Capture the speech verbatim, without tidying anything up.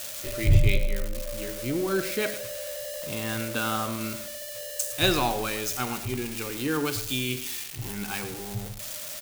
Appreciate your your viewership, and um, as always, I want you to enjoy your whiskey, and I will